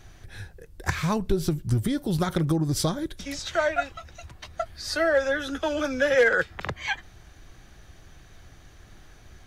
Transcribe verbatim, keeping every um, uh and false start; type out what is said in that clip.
How does the, the vehicle's not going to go to the side? He's trying to... Sir, there's no one there.